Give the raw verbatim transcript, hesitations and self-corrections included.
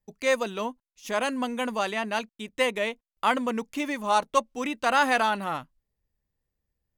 ਵੱਲੋਂ ਸ਼ਰਨ ਮੰਗਣ ਵਾਲਿਆਂ ਨਾਲ ਕੀਤੇ ਗਏ ਅਣਮਨੁੱਖੀ ਵਿਵਹਾਰ ਤੋਂ ਪੂਰੀ ਤਰ੍ਹਾਂ ਹੈਰਾਨ ਹਾਂ।